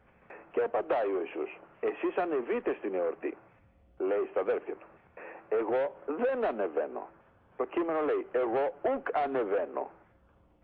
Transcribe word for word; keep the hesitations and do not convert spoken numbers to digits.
Και απαντάει ο Ιησούς, εσείς ανεβείτε στην εορτή, λέει στα αδέρφια του. Εγώ δεν ανεβαίνω. Το κείμενο λέει, εγώ ουκ ανεβαίνω.